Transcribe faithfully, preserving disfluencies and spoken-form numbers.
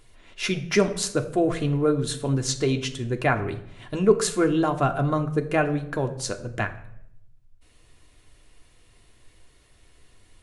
She jumps the fourteen rows from the stage to the gallery and looks for a lover among the gallery gods at the back.